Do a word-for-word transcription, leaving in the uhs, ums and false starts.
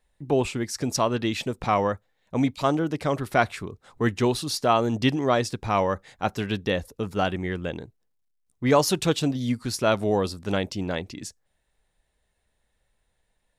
Bolsheviks' consolidation of power, and we ponder the counterfactual, where Joseph Stalin didn't rise to power after the death of Vladimir Lenin. We also touch on the Yugoslav wars of the nineteen nineties.